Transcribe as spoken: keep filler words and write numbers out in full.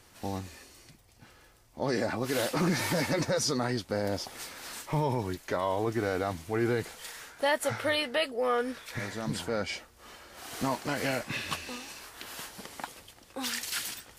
Hold on. Oh yeah, look at that. Look at that. That's a nice bass. Holy cow, look at that. Um, what do you think? That's a pretty big one. There's Um's fish. No, not yet.